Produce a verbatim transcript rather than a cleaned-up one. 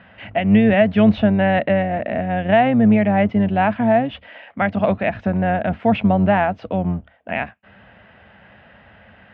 En nu, hè, Johnson, uh, uh, ruime meerderheid in het Lagerhuis, maar toch ook echt een, uh, een fors mandaat om, nou ja,